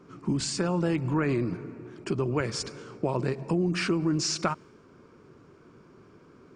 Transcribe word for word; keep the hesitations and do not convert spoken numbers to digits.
who sell their grain to the West while their own children starve.